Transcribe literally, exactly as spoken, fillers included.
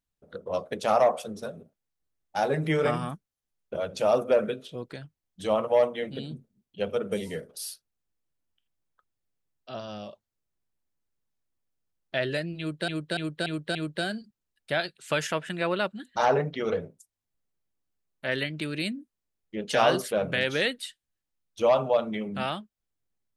तो आपके चार ऑप्शंस हैं, एलन ट्यूरिंग, हाँ Charles Babbage, okay, John von Newton या फिर Bill Gates. Elon Newton Newton Newton Newton Newton क्या फर्स्ट ऑप्शन क्या बोला आपने? Alan Turing, Alan Turing, Charles Babbage, John von Newton हाँ